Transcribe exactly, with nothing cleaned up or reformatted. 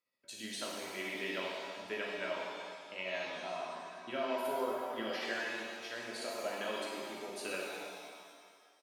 to do something maybe they don't they don't know. And um, you know, I'm all for you know sharing sharing the stuff that I know to get people to